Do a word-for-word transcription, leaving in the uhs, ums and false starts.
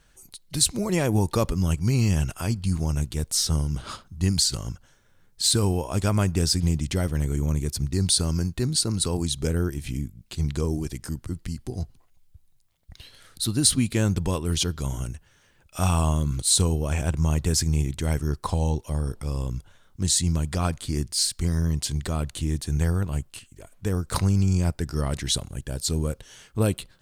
This morning I woke up and I'm like, man, I do want to get some dim sum. So I got my designated driver and I go, you want to get some dim sum? And dim sum's always better if you can go with a group of people. So this weekend, the Butlers are gone. Um, so I had my designated driver call our, um, let me see, my godkids' parents and godkids, and they were like, they were cleaning out the garage or something like that. So what, like,